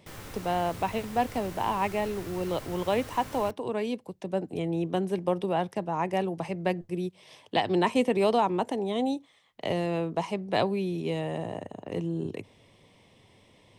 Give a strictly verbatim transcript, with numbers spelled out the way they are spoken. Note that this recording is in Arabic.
كنت ب باحب أركب بقى عَجَل ول ولغاية حتى وقت قريب كنت بن يعني بانزل برضه باركب عَجَل وباحب أجري، لأ من ناحية الرياضة عامةً يعني آآ باحب أوي ال